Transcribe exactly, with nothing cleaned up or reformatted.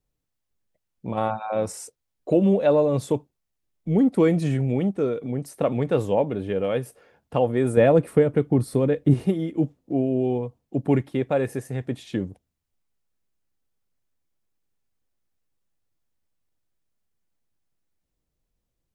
Mas como ela lançou muito antes de muita, muitos tra- muitas obras de heróis, talvez ela que foi a precursora e, o, o, o porquê parecesse repetitivo.